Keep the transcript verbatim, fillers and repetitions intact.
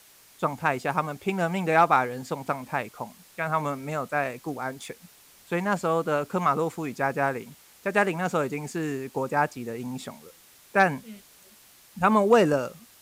状态下，他们拼了命的要把人送上太空，但他们没有在顾安全。所以那时候的科马洛夫与加加林，加加林那时候已经是国家级的英雄了，但他们为了